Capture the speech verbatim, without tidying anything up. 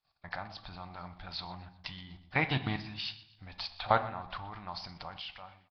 einer ganz besonderen Person, die regelmäßig mit tollen Autoren aus dem deutschsprachigen